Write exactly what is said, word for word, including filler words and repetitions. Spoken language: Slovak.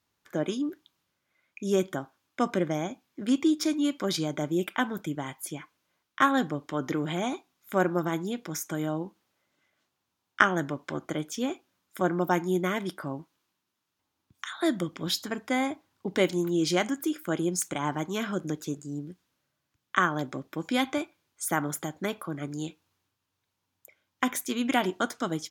Ktorým? Je to po prvé vytýčenie požiadaviek a motivácia, alebo po druhé formovanie postojov, alebo po tretie formovanie návykov, alebo po štvrté upevnenie žiaducich foriem správania hodnotením, alebo po piate samostatné konanie. Ak ste vybrali odpoveď